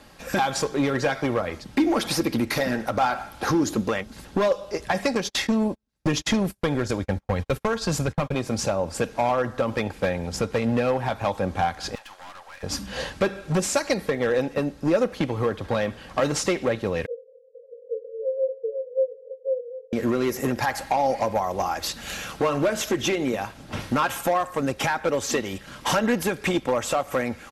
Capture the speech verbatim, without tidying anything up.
Absolutely, you're exactly right. Be more specific if you can about who's to blame. Well, I think there's two there's two fingers that we can point. The first is the companies themselves that are dumping things that they know have health impacts into waterways. But the second finger, and, and the other people who are to blame, are the state regulators. It really is, it impacts all of our lives. Well, in West Virginia, not far from the capital city, hundreds of people are suffering